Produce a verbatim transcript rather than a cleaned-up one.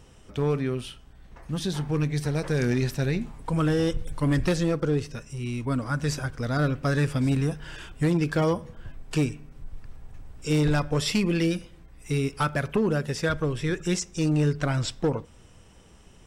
¿No se supone que esta lata debería estar ahí? Como le comenté, señor periodista, y bueno, antes aclarar al padre de familia, yo he indicado que eh, la posible eh, apertura que se ha producido es en el transporte.